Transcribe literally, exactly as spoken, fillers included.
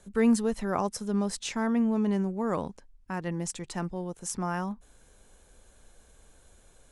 brings with her also the most charming woman in the world," added Mister Temple with a smile.